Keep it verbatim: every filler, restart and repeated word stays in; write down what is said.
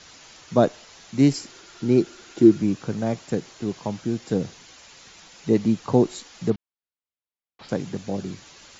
but this need to be connected to a computer that decodes the outside the body.